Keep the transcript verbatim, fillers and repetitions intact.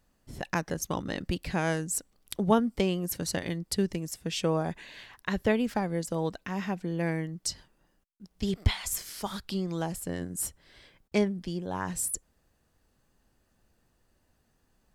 at this moment, because one thing's for certain, two things for sure. At thirty-five years old, I have learned the best fucking lessons in the last